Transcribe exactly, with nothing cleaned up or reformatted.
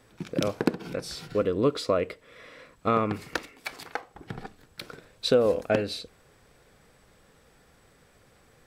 Oh, that's what it looks like. Um, so, as